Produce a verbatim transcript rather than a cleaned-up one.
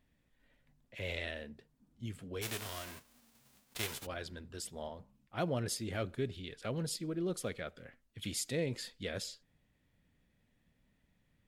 and you've waited on James Wiseman this long, I want to see how good he is. I want to see what he looks like out there. If he stinks, yes.